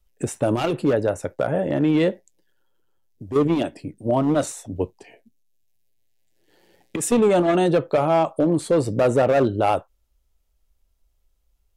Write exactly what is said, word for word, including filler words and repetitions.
इस्तेमाल किया जा सकता है, यानी ये देवियां थी, मुअन्नस बुत थे। इसीलिए उन्होंने जब कहा उमसुस बजर लात,